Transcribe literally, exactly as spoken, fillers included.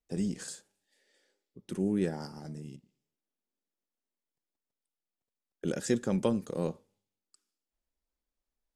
تاريخ. وترو يعني الأخير كان بنك اه